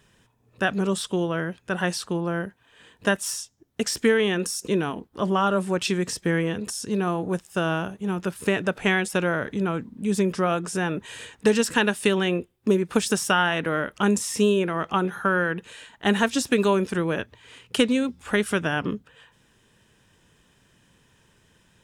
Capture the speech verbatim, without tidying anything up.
that middle schooler, that high schooler that's experienced, you know, a lot of what you've experienced, you know, with the, you know, the fa- the parents that are, you know, using drugs, and they're just kind of feeling maybe pushed aside or unseen or unheard and have just been going through it. Can you pray for them?